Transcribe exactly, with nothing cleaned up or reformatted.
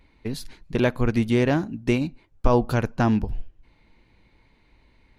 de la cordillera de Paucartambo.